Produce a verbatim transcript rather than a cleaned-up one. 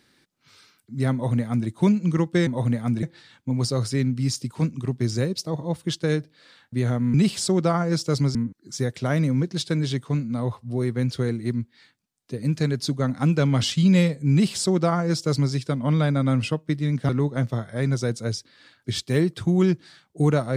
Wir haben auch eine andere Kundengruppe, auch eine andere. Man muss auch sehen, wie ist die Kundengruppe selbst auch aufgestellt. Wir haben nicht so da ist, dass man sehr kleine und mittelständische Kunden auch, wo eventuell eben der Internetzugang an der Maschine nicht so da ist, dass man sich dann online an einem Shop bedienen kann. Katalog einfach einerseits als Bestelltool oder als